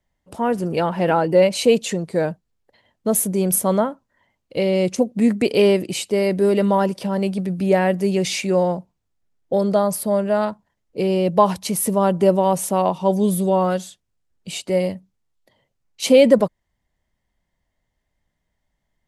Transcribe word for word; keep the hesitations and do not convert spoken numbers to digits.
Yapardım ya herhalde. Şey çünkü nasıl diyeyim sana? Ee, çok büyük bir ev işte böyle malikane gibi bir yerde yaşıyor. Ondan sonra e, bahçesi var devasa, havuz var. İşte şeye de bak.